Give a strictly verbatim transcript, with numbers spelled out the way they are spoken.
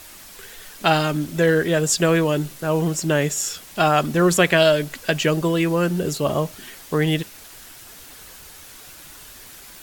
Um, there, yeah, the snowy one. That one was nice. Um, there was like a, a jungly one as well, where we needed